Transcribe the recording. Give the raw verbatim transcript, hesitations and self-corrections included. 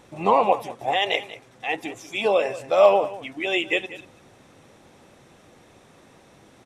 normal to panic and to feel as though you really didn't